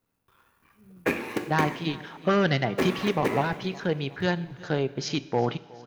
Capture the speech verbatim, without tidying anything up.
ได้พี่เออไหนๆที่พี่บอกว่าพี่เคยมีเพื่อนเคยไปฉีดโบที่